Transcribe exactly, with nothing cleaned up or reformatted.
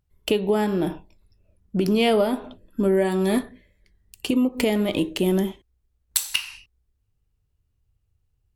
ki gwana, binyewa, muranga ki mukene i kine.